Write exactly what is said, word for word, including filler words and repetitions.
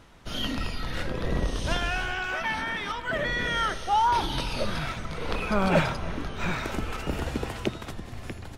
Hey, over here! Oh!